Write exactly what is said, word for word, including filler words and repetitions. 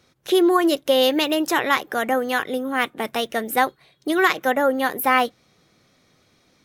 Khi mua nhiệt kế, mẹ nên chọn loại có đầu nhọn linh hoạt và tay cầm rộng, những loại có đầu nhọn dài